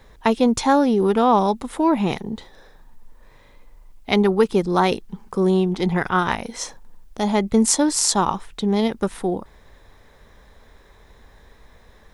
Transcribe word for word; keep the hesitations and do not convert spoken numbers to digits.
I can tell you it all beforehand." And a wicked light gleamed in her eyes that had been so soft a minute before.